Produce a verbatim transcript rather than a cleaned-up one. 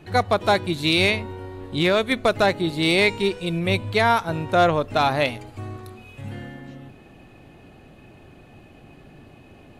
का पता कीजिए, यह भी पता कीजिए कि इनमें क्या अंतर होता है।